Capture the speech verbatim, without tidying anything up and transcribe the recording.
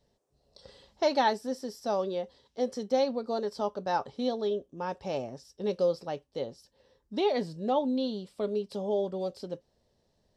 Hey guys, this is Sonia, and today we're going to talk about healing my past. And it goes like this. There is no need for me to hold on to the